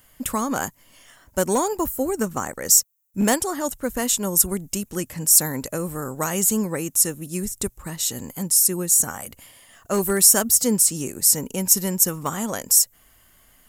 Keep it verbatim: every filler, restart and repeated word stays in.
trauma. But long before the virus, mental health professionals were deeply concerned over rising rates of youth depression and suicide, over substance use and incidents of violence.